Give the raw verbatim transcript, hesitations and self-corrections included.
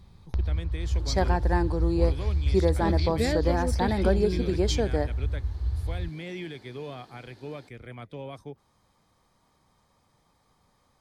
چقدر رنگ روی پیرزن باز شده، اصلا انگار یکی دیگه شده.